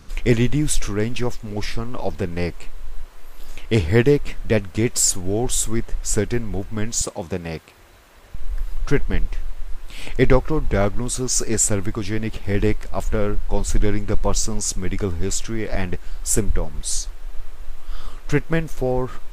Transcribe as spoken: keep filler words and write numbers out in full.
a reduced range of motion of the neck, a headache that gets worse with certain movements of the neck. Treatment. A doctor diagnoses a cervicogenic headache after considering the person's medical history and symptoms. Treatment for